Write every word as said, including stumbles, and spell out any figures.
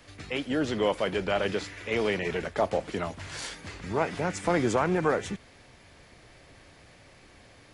Eight years ago, if I did that, I just alienated a couple, you know. Right, that's funny, because I've never actually...